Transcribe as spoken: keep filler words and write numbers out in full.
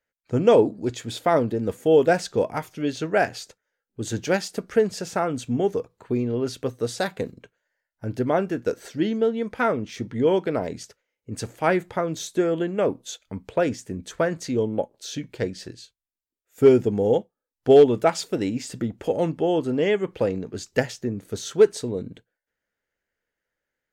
The note, which was found in the Ford Escort after his arrest, was addressed to Princess Anne's mother, Queen Elizabeth the Second, and demanded that three million pounds should be organised into five pound sterling notes and placed in twenty unlocked suitcases. Furthermore, Ball had asked for these to be put on board an aeroplane that was destined for Switzerland.